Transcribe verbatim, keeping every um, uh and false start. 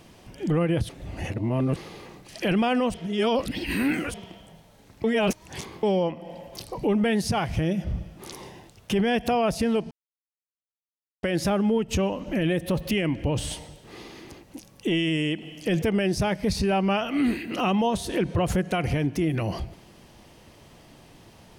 Glorias, hermanos. Hermanos, yo voy a hacer un mensaje que me ha estado haciendo pensar mucho en estos tiempos. Y este mensaje se llama Amos, el profeta argentino.